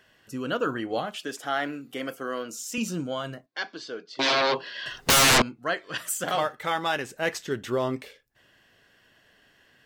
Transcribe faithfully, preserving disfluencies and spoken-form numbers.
do another rewatch, this time Game of Thrones Season one, Episode two. Um, right, so... Car- Carmine is extra drunk.